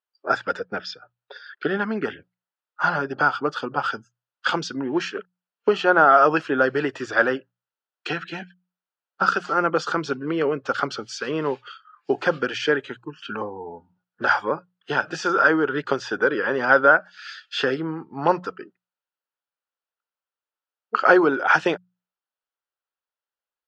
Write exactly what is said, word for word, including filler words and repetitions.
وأثبتت نفسها. قال لي مين قال لي أنا هذه باخذ بدخل باخذ خمسة بالمية وش وش أنا أضيف لي لايبيليتيز علي؟ كيف كيف أخذ أنا بس خمسة بالمية وأنت خمسة وتسعين و... وكبر الشركة. قلت له لحظة yeah this is I will reconsider يعني هذا شيء منطقي. I will I think